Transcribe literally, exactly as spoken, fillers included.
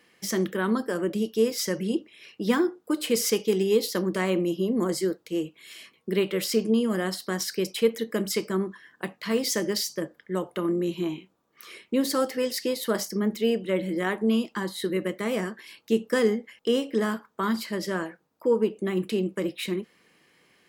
संक्रामक अवधि के सभी या कुछ हिस्से के लिए समुदाय में ही मौजूद थे। ग्रेटर सिडनी और आसपास के क्षेत्र कम से कम अट्ठाईस अगस्त तक लॉकडाउन में हैं। न्यू साउथ वेल्स के स्वास्थ्य मंत्री ब्रैड हजार्ड ने आज सुबह बताया कि कल एक लाख पाँच हजार कोविड नाइन्टीन परीक्षण